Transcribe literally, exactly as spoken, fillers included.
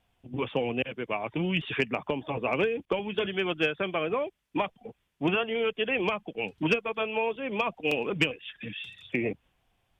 il boit son nez un peu partout, il se fait de la com sans arrêt. Quand vous allumez votre G S M, par exemple, Macron. Vous allumez votre télé, Macron. Vous êtes en train de manger, Macron. Eh bien, c'est...